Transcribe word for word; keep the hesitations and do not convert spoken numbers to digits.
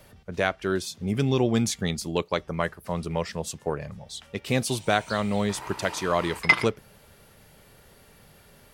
adapters, and even little windscreens to look like the microphone's emotional support animals. It cancels background noise, protects your audio from clipping,